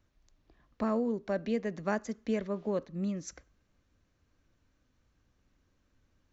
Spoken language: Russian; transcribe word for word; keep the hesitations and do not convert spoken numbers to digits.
paul победа двадцать первый год минск